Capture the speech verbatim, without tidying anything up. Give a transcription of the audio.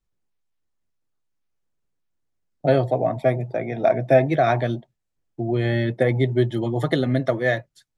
ايوه طبعا فاكر تأجير العجل، تأجير عجل وتأجير بيتجو. وفاكر لما انت وقعت